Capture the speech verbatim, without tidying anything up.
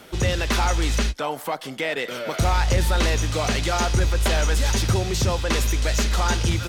In the Currys, don't fucking get it. My car is unleaded, got a yard with a terrace. She call me chauvinistic, but she can't even